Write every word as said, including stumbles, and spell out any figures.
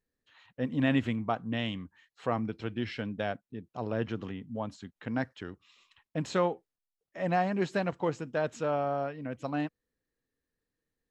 in, in anything but name from the tradition that it allegedly wants to connect to. And so, and I understand, of course, that that's, uh, you know, it's a land